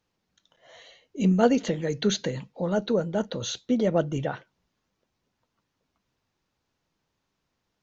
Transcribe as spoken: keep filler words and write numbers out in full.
Inbaditzen gaituzte, olatuan datoz, pila bat dira.